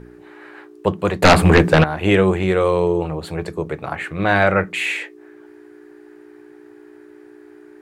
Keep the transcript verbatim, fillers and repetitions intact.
Podporit nás můžete na Hero Hero, nebo si můžete koupit náš merch.